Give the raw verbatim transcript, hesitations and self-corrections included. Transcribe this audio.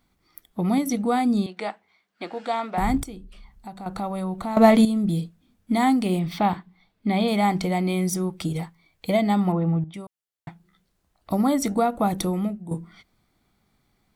Omwezi gwanyiiga ne gugamba nti ako akaweewo kaabalimbye, nange nfa naye era ntera ne nzuukira, era nammwe bwe mujja okufa. Omwezi gwakwata omuggo